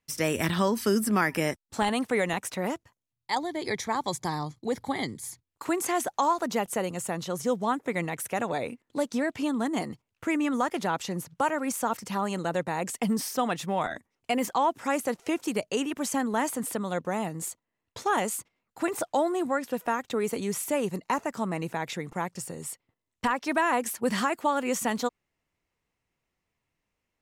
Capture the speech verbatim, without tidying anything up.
Day at Whole Foods Market. Planning for your next trip? Elevate your travel style with Quince. Quince has all the jet-setting essentials you'll want for your next getaway, like European linen, premium luggage options, buttery soft Italian leather bags, and so much more. And is all priced at fifty to eighty percent less than similar brands. Plus, Quince only works with factories that use safe and ethical manufacturing practices. Pack your bags with high-quality essentials.